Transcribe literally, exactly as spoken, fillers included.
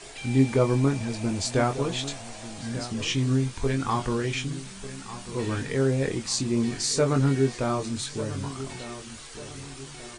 A new government has been established, and its machinery put in operation over an area exceeding seven hundred thousand square miles.